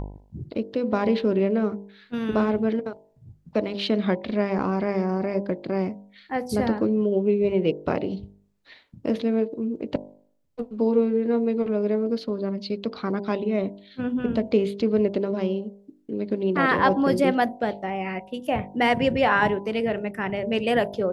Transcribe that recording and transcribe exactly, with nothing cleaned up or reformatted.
एक तो ये बारिश हो रही है ना, हम्म। बार बार ना कनेक्शन हट रहा है, आ रहा है, आ रहा है, कट रहा है। मैं अच्छा। तो कोई मूवी भी नहीं देख पा रही। इसलिए मैं इतना बोर हो रही हूँ ना, मेरे को लग रहा है मेरे को सो जाना चाहिए। तो खाना खा लिया है, हम्म इतना हम्म। टेस्टी बने थे ना भाई, मेरे को नींद आ हाँ, जाए अब बहुत मुझे जल्दी। मत बता यार, ठीक है? मैं भी अभी आ रही हूँ तेरे घर में खाने, मेरे लिए रखी हो।